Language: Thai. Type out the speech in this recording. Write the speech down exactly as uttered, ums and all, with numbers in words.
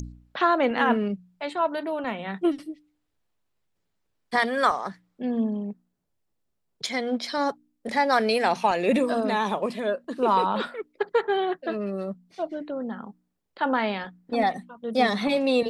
ถ้าเมนอือัดม ไม่ชอบฤดูไหนอะฉันเหรอ อืมฉันชอบถ้าตอนนี้เหรอขอฤดูเอหนาอวเถอะ หรอ เออ ชอบฤดูหนาวทำไมอะทำไมอยากชอบฤดูอยากหนาวให้มี